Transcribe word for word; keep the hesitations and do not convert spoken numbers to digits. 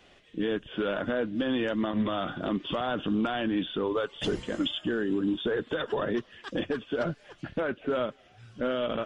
It's uh, I've had many of them. I'm uh, I'm five from ninety, so that's uh, kind of scary when you say it that way. It's uh, it's uh, uh,